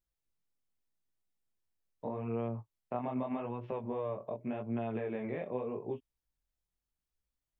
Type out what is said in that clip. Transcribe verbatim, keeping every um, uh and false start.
और सामान वामान वो सब अपने अपने ले लेंगे, और उस